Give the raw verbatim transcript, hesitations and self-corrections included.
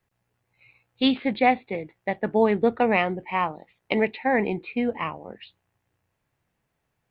He suggested that the boy look around the palace and return in two hours.